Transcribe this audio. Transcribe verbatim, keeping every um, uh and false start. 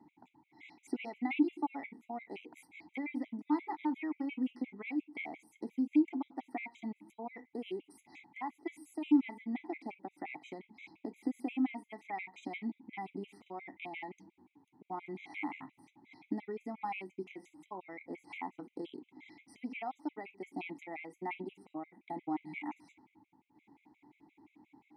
So we have ninety-four and four eighths. There's one other way we could write this. If you think about the fraction four eighths, that's the same as another type of fraction. It's the same as the fraction ninety-four and one half. And the reason why is because four is half of eight. So we could also write this answer as ninety-four and one half.